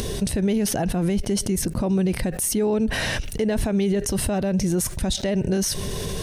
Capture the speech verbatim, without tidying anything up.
Und für mich ist einfach wichtig, diese Kommunikation in der Familie zu fördern, dieses Verständnis